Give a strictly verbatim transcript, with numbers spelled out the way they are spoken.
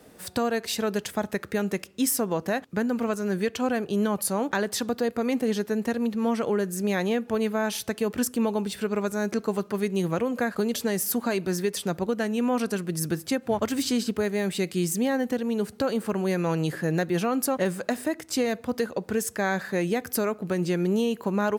Wtorek, środę, czwartek, piątek i sobotę będą prowadzone wieczorem i nocą, ale trzeba tutaj pamiętać, że ten termin może ulec zmianie, ponieważ takie opryski mogą być przeprowadzane tylko w odpowiednich warunkach. Konieczna jest sucha i bezwietrzna pogoda, nie może też być zbyt ciepło. Oczywiście jeśli pojawiają się jakieś zmiany terminów, to informujemy o nich na bieżąco. W efekcie po tych opryskach jak co roku będzie mniej komarów,